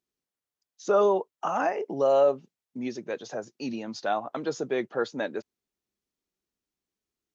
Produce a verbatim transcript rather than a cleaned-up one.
So I love music that just has E D M style. I'm just a big person that just